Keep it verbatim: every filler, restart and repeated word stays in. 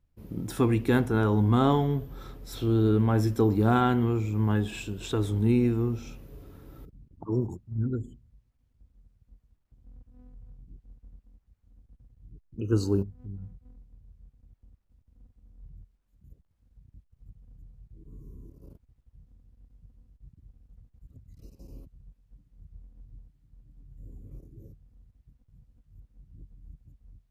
de fabricante, é alemão, se mais italianos, mais Estados Unidos. Algum que recomendas? A gasolina.